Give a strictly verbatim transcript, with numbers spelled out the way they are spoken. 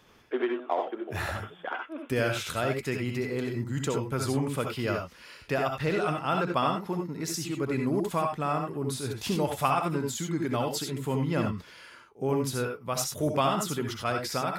beginnen auch im Hochwasserjahr. Der Streik der G D L im Güter- und Personenverkehr. Der Appell an alle Bahnkunden ist, sich über den Notfahrplan und die noch fahrenden Züge genau zu informieren. Und äh, was ProBahn zu dem Streik sagt,